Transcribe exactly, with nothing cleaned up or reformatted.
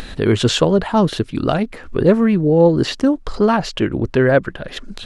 There is a solid house if you like, but every wall is still plastered with their advertisements.